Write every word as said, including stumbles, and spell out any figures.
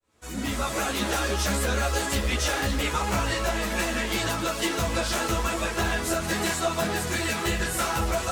Мимо пролетают счастье, радость и печаль. Мимо пролетает время, и нам вновь немного жаль. Но мы пытаемся взлететь снова без крыльев в небеса.